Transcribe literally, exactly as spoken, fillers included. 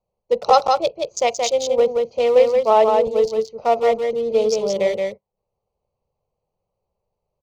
The cockpit section with Taylor's body was recovered three days later.